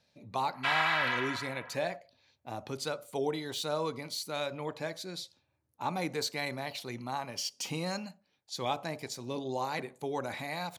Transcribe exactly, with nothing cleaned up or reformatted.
Bachmeier and Louisiana Tech uh, puts up forty or so against uh, North Texas. I made this game actually minus ten, so I think it's a little light at four and a half.